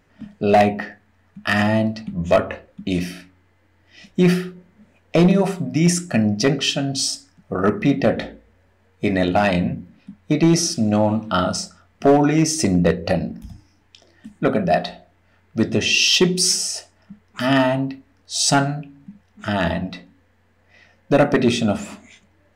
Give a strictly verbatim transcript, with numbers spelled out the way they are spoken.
like and, but, if. If any of these conjunctions repeated in a line, it is known as polysyndeton. Look at that. With the ships and sun and, the repetition of